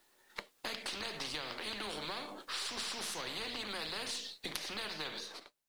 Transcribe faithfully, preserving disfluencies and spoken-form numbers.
Akken ad d-yaɣ iluɣma ccucufeɣ yal imalas deg tnerdabt.